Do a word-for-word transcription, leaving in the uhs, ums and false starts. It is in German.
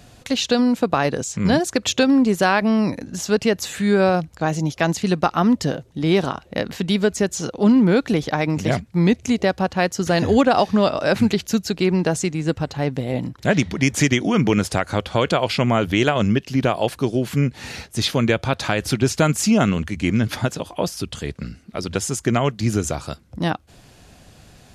Stimmen für beides. Mhm. Ne? Es gibt Stimmen, die sagen, es wird jetzt für, weiß ich nicht, ganz viele Beamte, Lehrer, für die wird es jetzt unmöglich eigentlich, ja. Mitglied der Partei zu sein oder auch nur öffentlich zuzugeben, dass sie diese Partei wählen. Ja, die, die C D U im Bundestag hat heute auch schon mal Wähler und Mitglieder aufgerufen, sich von der Partei zu distanzieren und gegebenenfalls auch auszutreten. Also das ist genau diese Sache. Ja.